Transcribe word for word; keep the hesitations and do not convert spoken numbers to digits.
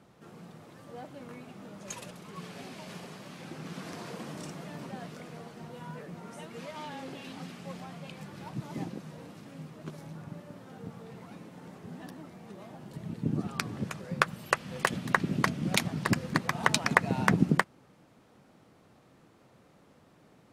That's a really cool hotel.